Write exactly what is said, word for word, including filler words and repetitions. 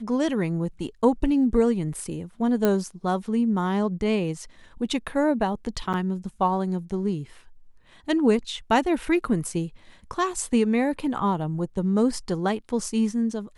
glittering with the opening brilliancy of one of those lovely mild days which occur about the time of the falling of the leaf, and which, by their frequency, class the American autumn with the most delightful seasons of